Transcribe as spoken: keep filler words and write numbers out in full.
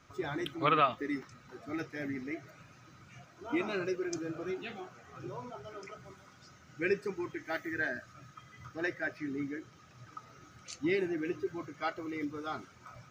அனைத்து தெரியும், சொல்ல தேவையில்லை. என்ன நடைபெறுகிறது என்பதை வெளிச்சம் போட்டு காட்டுகிற தொலைக்காட்சியில் நீங்கள் ஏன் இதை வெளிச்சம் போட்டு காட்டவில்லை என்பதுதான்